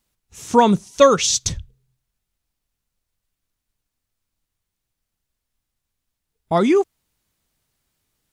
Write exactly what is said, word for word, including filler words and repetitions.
from thirst. Are you